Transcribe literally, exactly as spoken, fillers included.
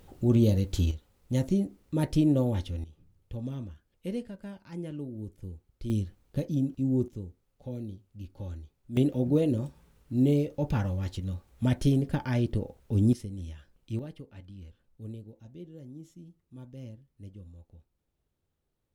uriere tir. Nyathi matin nowacho ni, to mama, ere kaka anyalo wuotho tir ka in iwuotho koni gi koni? Min ogweno ne oparo wachno matin ka aito onyise niya, iwacho adier, onego abed ranyisi maber ne jomoko.